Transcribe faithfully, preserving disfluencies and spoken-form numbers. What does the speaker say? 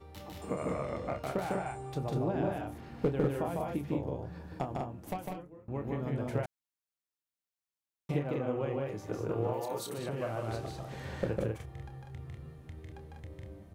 uh, a track to the, to the left, left where there, there are five people, um, um, five working, working on the track. Get out of the way because the walls go straight up behind us.